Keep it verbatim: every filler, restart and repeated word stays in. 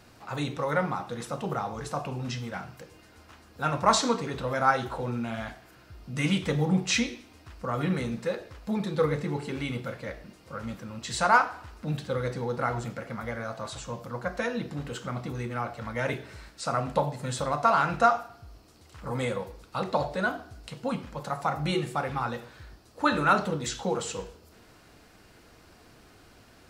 avevi programmato, eri stato bravo, eri stato lungimirante. L'anno prossimo ti ritroverai con Delite Bonucci, probabilmente, punto interrogativo Chiellini perché probabilmente non ci sarà, punto interrogativo Dragusin perché magari è dato al Sassuolo per Locatelli, punto esclamativo di Miral che magari sarà un top difensore all'Atalanta, Romero al Tottenham, che poi potrà far bene, fare male, quello è un altro discorso.